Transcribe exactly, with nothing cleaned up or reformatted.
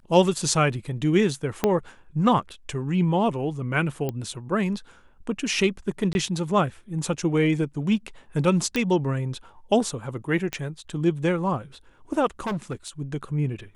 All that society can do is, therefore, not to remodel the manifoldness of brains, but to shape the conditions of life in such a way that the weak and unstable brains also have a greater chance to live their lives without conflicts with the community.